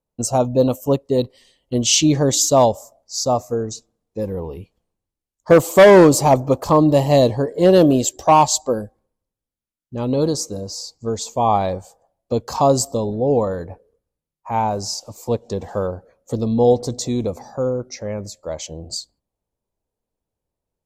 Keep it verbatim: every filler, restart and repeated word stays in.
have been afflicted, and she herself suffers bitterly. Her foes have become the head, her enemies prosper. Now notice this, verse five, because the Lord has afflicted her for the multitude of her transgressions.